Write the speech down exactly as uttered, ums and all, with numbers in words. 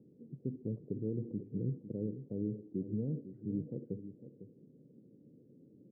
Тут пункты были включены в проект повестки дня шестьдесят шесть.